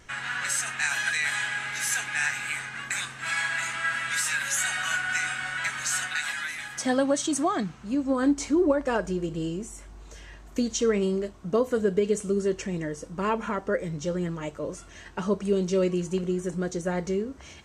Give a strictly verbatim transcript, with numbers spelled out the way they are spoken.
You're so out there. You're so not here. You see, you're so up there. And we're so out there. Tell her what she's won. You've won two workout D V Ds featuring both of the Biggest Loser trainers, Bob Harper and Jillian Michaels. I hope you enjoy these D V Ds as much as I do.